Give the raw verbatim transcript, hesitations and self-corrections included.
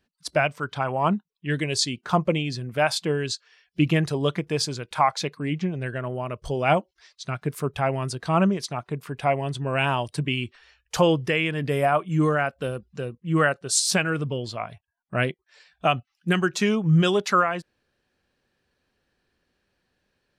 It's bad for Taiwan. You're going to see companies, investors begin to look at this as a toxic region, and they're going to want to pull out. It's not good for Taiwan's economy. It's not good for Taiwan's morale to be told day in and day out, you are at the the you are at the center of the bullseye, right? Um, number two, militarize.